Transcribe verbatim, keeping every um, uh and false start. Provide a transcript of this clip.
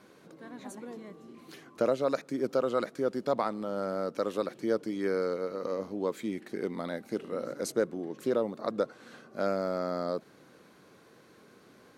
تراجع الاحتياطي تراجع الاحتياطي طبعا تراجع الاحتياطي هو فيه معناها كثير أسباب كثيرة ومتعدة.